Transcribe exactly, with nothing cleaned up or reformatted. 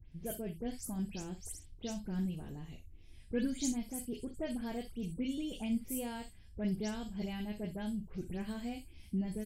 जबरदस्त कॉन्ट्रास्ट चौंकाने वाला है। प्रदूषण ऐसा कि उत्तर भारत की दिल्ली, एनसीआर, पंजाब, हरियाणा का दम घुट रहा है। नजर